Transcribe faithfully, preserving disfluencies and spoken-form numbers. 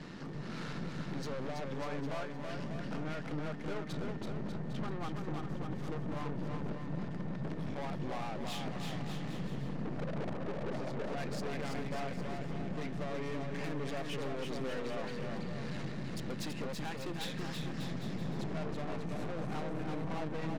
These are live line American built, twenty-one foot long, quite large. There's a black sea going by, big volume, handles offshore waters very well. It's particular tactage. It's mounted on a full aluminium high beam.